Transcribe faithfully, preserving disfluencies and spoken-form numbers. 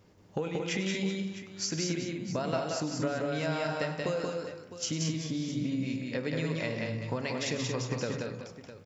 Holy Tree Sri Balasubrahmanya Temple, Chin Hee Avenue and Connection Hospital.